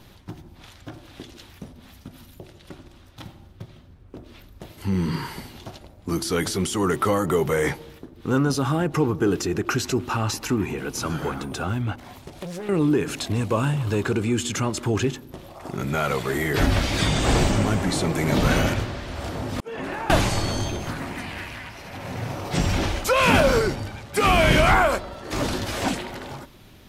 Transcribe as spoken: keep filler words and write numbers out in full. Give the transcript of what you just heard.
Hmm. Looks like some sort of cargo bay. Then there's a high probability the crystal passed through here at some point in time. Is there a lift nearby they could have used to transport it? Not over here. There might be something up ahead.